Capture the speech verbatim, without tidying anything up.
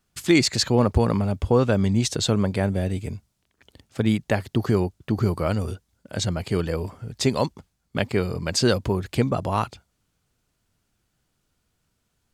flest skal skrive under på, når man har prøvet at være minister, så vil man gerne være det igen. Fordi der, du, kan jo, du kan jo gøre noget. Altså, man kan jo lave ting om. Man, kan jo, man sidder jo på et kæmpe apparat.